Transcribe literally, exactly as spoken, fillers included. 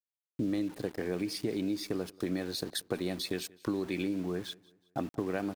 mentre que Galícia inicia les primeres experiències plurilingües amb programes